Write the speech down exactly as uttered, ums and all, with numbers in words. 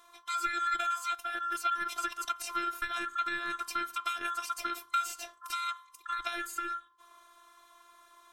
zwölf dabei, jetzt ist der zwölfte Mast.